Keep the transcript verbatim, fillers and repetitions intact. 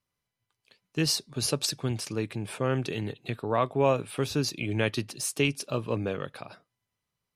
This was subsequently confirmed in Nicaragua versus United States of America.